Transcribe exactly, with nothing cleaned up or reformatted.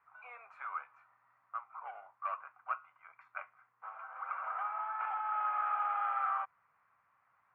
Into it. I'm cold-blooded. What did you expect?